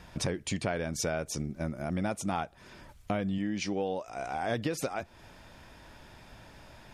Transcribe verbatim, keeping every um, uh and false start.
t- two tight end sets, and, and I mean that's not unusual. I, I guess that I,